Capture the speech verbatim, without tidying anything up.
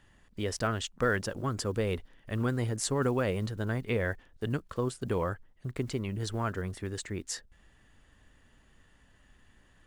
The astonished birds at once obeyed, and when they had soared away into the night air, the Knook closed the door and continued his wandering through the streets.